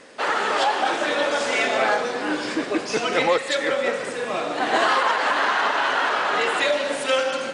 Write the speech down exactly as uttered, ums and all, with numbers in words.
Emotivo.